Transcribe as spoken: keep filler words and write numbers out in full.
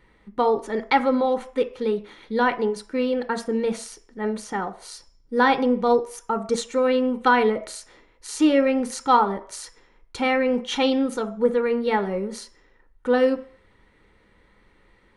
bolt and ever more thickly lightnings green as the mists themselves. Lightning bolts of destroying violets, searing scarlets, tearing chains of withering yellows, glow